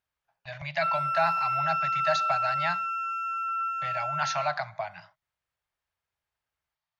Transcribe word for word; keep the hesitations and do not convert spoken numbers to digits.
L'ermita compta amb una petita espadanya per a una sola campana.